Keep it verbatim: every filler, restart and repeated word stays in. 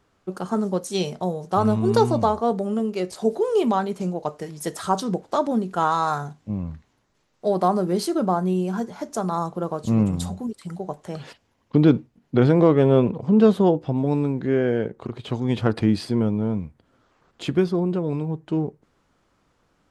그러니까 하는 거지. 어, 나는 혼자서 음, 나가 먹는 게 적응이 많이 된 것 같아. 이제 자주 먹다 보니까, 음, 어, 나는 외식을 많이 하- 했잖아. 그래가지고 좀 음. 적응이 된 것 같아. 근데 내 생각에는 혼자서 밥 먹는 게 그렇게 적응이 잘 돼 있으면은 집에서 혼자 먹는 것도